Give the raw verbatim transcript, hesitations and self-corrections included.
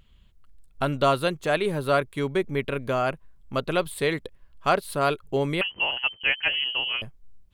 ਅੰਦਾਜ਼ਨ ਚਾਲ੍ਹੀ ਹਜ਼ਾਰ cubic metre ਗਾਰ ਮਤਲਬ ਸਿਲਟ ਹਰ ਸਾਲ ਓਮੀਆ